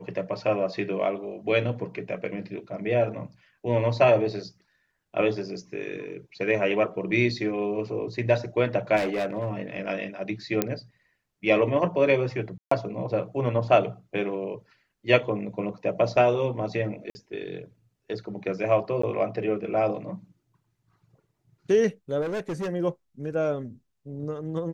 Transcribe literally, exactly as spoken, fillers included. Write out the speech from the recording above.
que te ha pasado ha sido algo bueno porque te ha permitido cambiar, ¿no? Uno no sabe, a veces, a veces este, se deja llevar por vicios o sin darse cuenta cae ya, ¿no? En, en- en adicciones y a lo mejor podría haber sido tu caso, ¿no? O sea, uno no sabe, pero ya con, con lo que te ha pasado, más bien, este, es como que has dejado todo lo anterior de lado, ¿no? Sí, la verdad que sí, amigo. Mira, no, no,